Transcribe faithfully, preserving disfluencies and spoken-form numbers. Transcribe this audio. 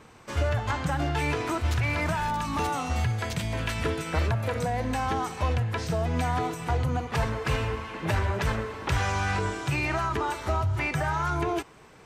Akan ikut irama karena terlena oleh pesona alunan kopi dan irama kopi dan